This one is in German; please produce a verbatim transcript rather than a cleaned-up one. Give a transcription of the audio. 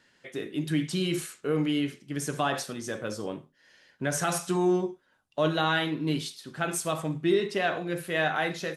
intuitiv irgendwie gewisse Vibes von dieser Person. Und das hast du online nicht. Du kannst zwar vom Bild her ungefähr einschätzen,